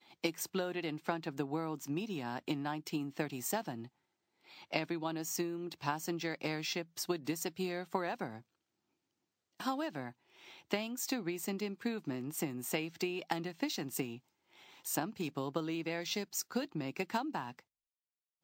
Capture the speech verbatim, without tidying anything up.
exploded in front of the world's media in nineteen thirty-seven, everyone assumed passenger airships would disappear forever. However, thanks to recent improvements in safety and efficiency, some people believe airships could make a comeback.